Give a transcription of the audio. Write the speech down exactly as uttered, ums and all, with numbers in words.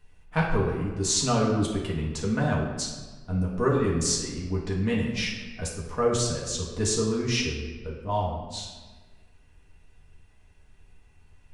Happily, the snow was beginning to melt, and the brilliancy would diminish as the process of dissolution advanced.